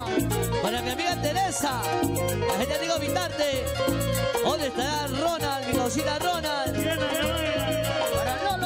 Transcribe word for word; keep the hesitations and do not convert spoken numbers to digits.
Para mi amiga Teresa, la gente amigo Vitarte. ¿Dónde estará Ronald, mi cocina Ronald?